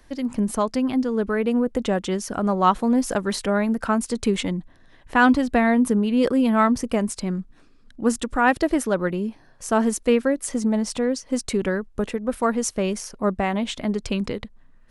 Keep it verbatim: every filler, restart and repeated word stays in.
in consulting and deliberating with the judges on the lawfulness of restoring the Constitution, found his barons immediately in arms against him, was deprived of his liberty, saw his favourites, his ministers, his tutor, butchered before his face, or banished and attainted.